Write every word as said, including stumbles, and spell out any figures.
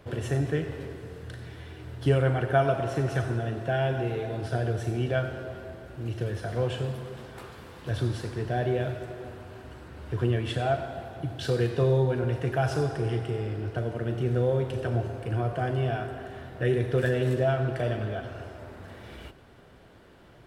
Presente. Quiero remarcar la presencia fundamental de Gonzalo Sibila, Ministro de Desarrollo, la subsecretaria Eugenia Villar, y sobre todo, bueno, en este caso, que es el que nos está comprometiendo hoy, que, estamos, que nos atañe a la directora de INDA, Micaela Melgar.